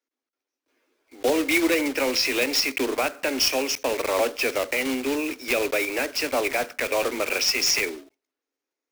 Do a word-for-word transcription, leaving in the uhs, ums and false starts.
Vol viure entre el silenci turbat tan sols pel rellotge de pèndol i el veïnatge del gat que dorm a recer seu.